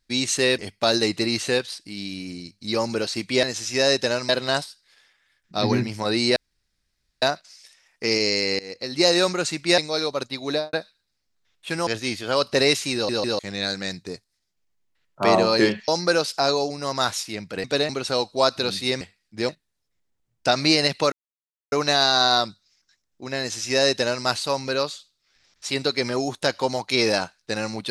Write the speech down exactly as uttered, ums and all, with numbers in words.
bíceps, espalda y tríceps y, y hombros y pies. La necesidad de tener piernas, hago el Ujú. mismo día. Eh, el día de hombros y pies tengo algo particular. Yo no hago ejercicios, hago tres y dos, y dos generalmente. Ah, Pero ok. el hombros hago uno más siempre. Siempre hombros hago cuatro Mm. siempre. De hom- También es por una, una necesidad de tener más hombros. Siento que me gusta cómo queda tener muchos